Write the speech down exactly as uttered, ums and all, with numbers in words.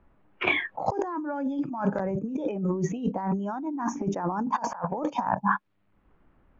خودم را یک مارگارت مید امروزی در میان نسل جوان تصور کردم.